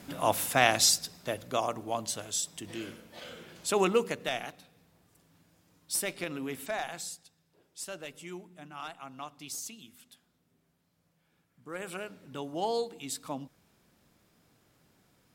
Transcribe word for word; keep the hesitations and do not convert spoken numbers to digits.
of fast that God wants us to do. So we'll look at that. Secondly, we fast so that you and I are not deceived. Brethren, the world is completely